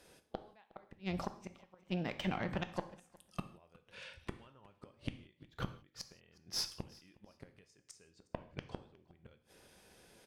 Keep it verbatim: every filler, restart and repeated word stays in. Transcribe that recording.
all about opening and closing everything that can open and close. I love it. The one I've got here, which kind of expands on it, like I guess it says open and close a window.